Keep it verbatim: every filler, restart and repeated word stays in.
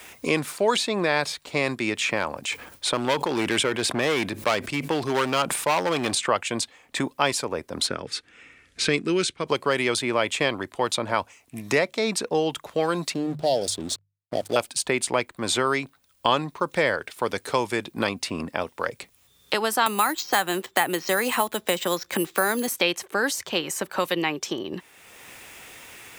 Enforcing that can be a challenge. Some local leaders are dismayed by people who are not following instructions to isolate themselves. Saint Louis Public Radio's Eli Chen reports on how decades-old quarantine policies have left states like Missouri unprepared for the covid nineteen outbreak. It was on March seventh that Missouri health officials confirmed the state's first case of covid nineteen.